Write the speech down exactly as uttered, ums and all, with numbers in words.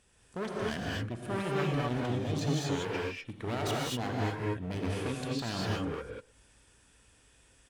Fourth time, before he laid on the using search, he grasped the marker and made a faint sound with it.